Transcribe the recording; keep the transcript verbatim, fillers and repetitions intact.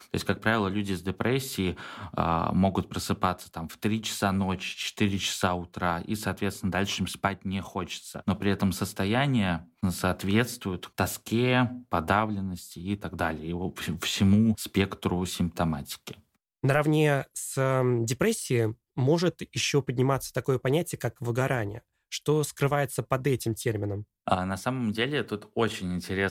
То есть, как правило, люди с депрессией э, могут просыпаться там, в три часа ночи, четыре часа утра, и, соответственно, дальше им спать не хочется. Но при этом состояние соответствует тоске, подавленности и так далее, и всему спектру симптоматики. Наравне с депрессией может еще подниматься такое понятие, как выгорание. Что скрывается под этим термином? А на самом деле тут очень интересно.